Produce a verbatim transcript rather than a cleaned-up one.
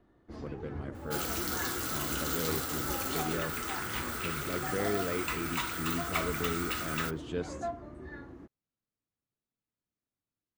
would have been my first song that really threw this video. It was like very late eighty-two probably, and it was just